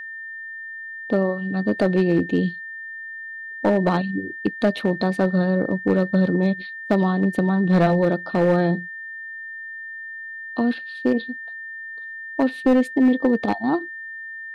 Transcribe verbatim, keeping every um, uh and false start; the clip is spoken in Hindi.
तो मैं तो तभी गई थी। ओ भाई, इतना छोटा सा घर और पूरा घर में सामान ही सामान भरा हुआ रखा हुआ है। और फिर और फिर इसने मेरे को बताया